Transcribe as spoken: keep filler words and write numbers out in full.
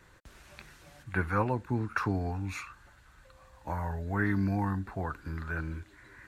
Developer tools are way more important than